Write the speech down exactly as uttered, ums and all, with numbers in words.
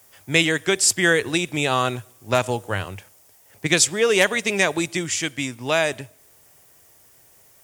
May your good spirit lead me on level ground. Because really everything that we do should be led